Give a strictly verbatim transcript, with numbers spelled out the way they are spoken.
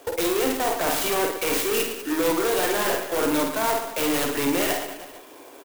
En esta ocasión, Smith logró ganar por nocaut en el primer